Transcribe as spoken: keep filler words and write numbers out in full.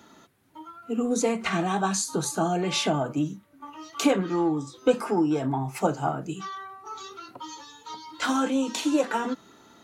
روز طرب است و سال شادی کامروز به کوی ما فتادی. تاریکی غم